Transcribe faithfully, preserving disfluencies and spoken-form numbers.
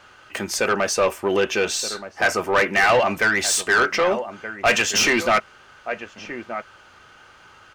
consider myself religious consider myself as of right now. I'm very spiritual. Right now, I'm very I just spiritual. choose not. I just choose not.